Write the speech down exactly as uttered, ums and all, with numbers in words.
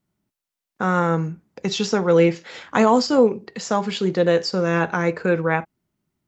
Um, it's just a relief. I also selfishly did it so that I could wrap